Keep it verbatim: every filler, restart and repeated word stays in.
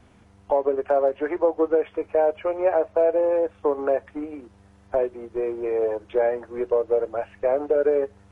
قابل توجهی با گذشته کرد، چون یه اثر سنتی پدیده جنگ روی بازار مسکن داره